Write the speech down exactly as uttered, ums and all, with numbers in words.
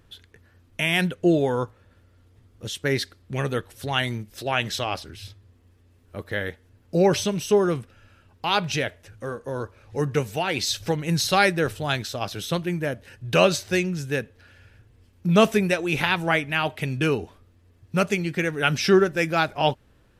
and or a space, one of their flying flying saucers, okay, or some sort of object or or or device from inside their flying saucers, something that does things that nothing that we have right now can do. Nothing you could ever. I'm sure that they got all